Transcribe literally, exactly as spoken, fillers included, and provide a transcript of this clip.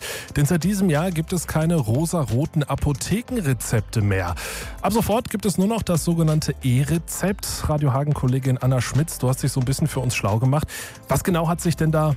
Denn seit diesem Jahr gibt es keine rosaroten Apothekenrezepte mehr. Ab sofort gibt es nur noch das sogenannte E-Rezept. Radio Hagen-Kollegin Anna Schmitz, du hast dich so ein bisschen für uns schlau gemacht. Was genau hat sich denn da